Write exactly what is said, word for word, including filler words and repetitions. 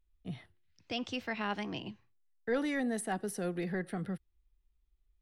Yeah. Thank you for having me. Earlier in this episode, we heard from Professor